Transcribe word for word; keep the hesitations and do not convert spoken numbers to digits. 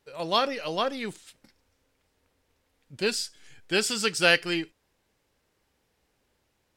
a lot of, a lot of you, this, this is exactly